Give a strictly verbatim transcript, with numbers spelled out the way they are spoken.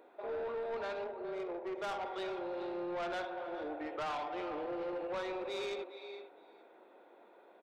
يقولون نؤمن ببعض ونكفر ببعض ويريد